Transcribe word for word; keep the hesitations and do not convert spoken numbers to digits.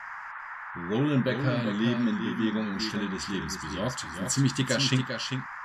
Roland Becker, Leben in Bewegung und Stille des Lebens besorgt. Ein ziemlich dicker Schinken.